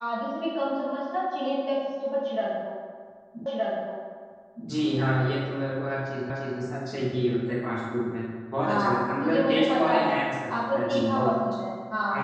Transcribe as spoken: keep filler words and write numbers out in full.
आधे से भी कम चम्मच ना चिली फ्लेक्स इसके ऊपर छिड़क दो, छिड़क दो। जी हाँ, ये तो मेरे को हर चीज हर चीज में सब चाहिए ही होता है फास्ट फूड में। बहुत अच्छा हाँ लगता है, क्योंकि मतलब मुझे टेस्ट को पता और है एनहेंस कर आपको देता है जी, तीखा बहुत पसंद अच्छा। है। हाँ, हाँ